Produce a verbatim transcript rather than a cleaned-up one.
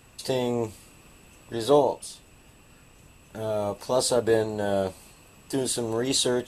interesting results. Uh, plus I've been uh, doing some research